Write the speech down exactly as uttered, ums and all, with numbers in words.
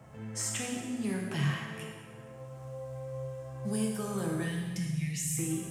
Straighten your back. Wiggle around in your seat.